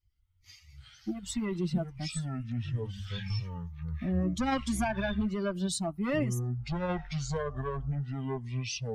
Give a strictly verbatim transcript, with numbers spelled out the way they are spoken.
Nie przyjedzie siatka. George zagra w niedzielę w Rzeszowie. Jest... George zagra w niedzielę w Rzeszowie.